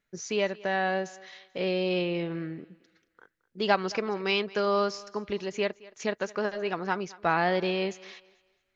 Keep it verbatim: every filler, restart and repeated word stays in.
ciertas, em, digamos que momentos, cumplirle cier- ciertas cosas, digamos, a mis padres.